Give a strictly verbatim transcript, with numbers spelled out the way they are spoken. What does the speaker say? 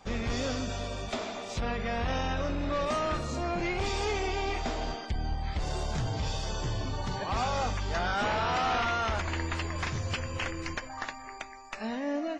차가운 목소리. 아, 야.